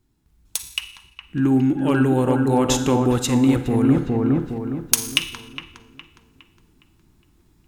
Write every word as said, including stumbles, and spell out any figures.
Lum oluoro got to boche nie polo.